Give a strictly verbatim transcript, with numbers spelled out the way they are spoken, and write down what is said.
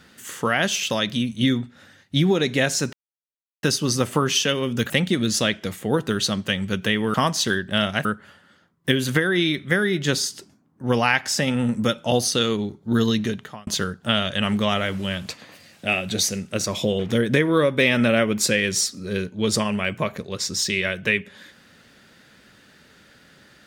fresh. Like you, you, you would have guessed that this was the first show of the, I think it was like the fourth or something, but they were concert. Uh, it was very, very just relaxing, but also really good concert. Uh, and I'm glad I went. Uh, just in, as a whole, they they were a band that I would say is uh, was on my bucket list to see. I, they